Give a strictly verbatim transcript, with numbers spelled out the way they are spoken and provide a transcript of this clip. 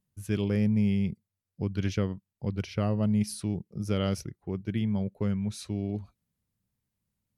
zeleni održav, održavani su za razliku od Rima u kojemu su